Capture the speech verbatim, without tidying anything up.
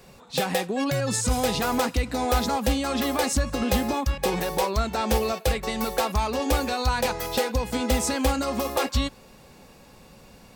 Já regulei o som, já marquei com as novinhas, hoje vai ser tudo de bom. Tô rebolando a mula preta em meu cavalo manga larga. Chegou fim de semana, eu vou partir.